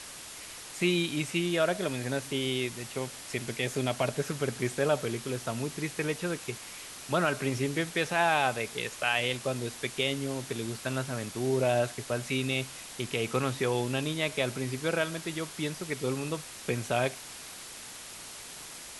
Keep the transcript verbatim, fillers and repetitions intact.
Sí, y sí, ahora que lo mencionas, sí, de hecho, siento que es una parte súper triste de la película. Está muy triste el hecho de que, bueno, al principio empieza de que está él cuando es pequeño, que le gustan las aventuras, que fue al cine y que ahí conoció una niña que al principio realmente yo pienso que todo el mundo pensaba